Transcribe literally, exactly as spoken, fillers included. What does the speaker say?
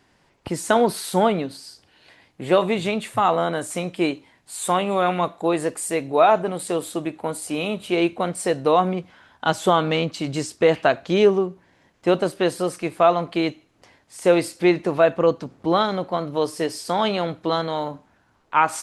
que são os sonhos. Já ouvi gente falando assim que sonho é uma coisa que você guarda no seu subconsciente e aí quando você dorme a sua mente desperta aquilo. Tem outras pessoas que falam que seu espírito vai para outro plano quando você sonha, um plano